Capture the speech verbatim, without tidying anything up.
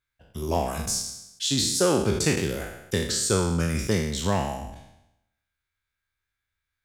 Lawrence, she's so particular, thinks so many things wrong.